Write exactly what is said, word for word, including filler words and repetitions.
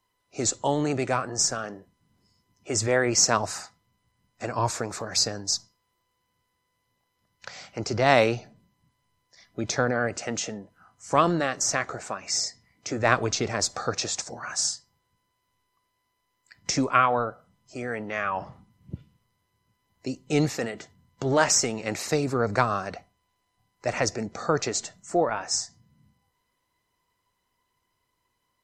His only begotten Son, His very self, an offering for our sins. And today, we turn our attention from that sacrifice to that which it has purchased for us, to our here and now, the infinite blessing and favor of God that has been purchased for us